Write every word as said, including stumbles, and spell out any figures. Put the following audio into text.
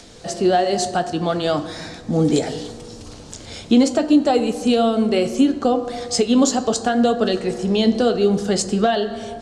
Las ciudades patrimonio mundial. Y en esta quinta edición de Circo seguimos apostando por el crecimiento de un festival